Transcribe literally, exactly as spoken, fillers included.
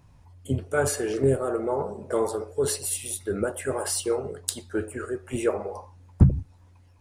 Il passe généralement dans un processus de maturation qui peut durer plusieurs mois.